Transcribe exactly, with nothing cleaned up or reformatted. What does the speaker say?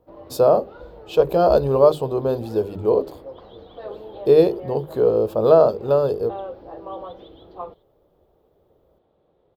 Ça, chacun annulera son domaine vis-à-vis de l'autre. Et donc, euh, enfin, l'un, l'un